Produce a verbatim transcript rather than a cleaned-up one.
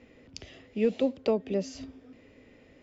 ютуб топлес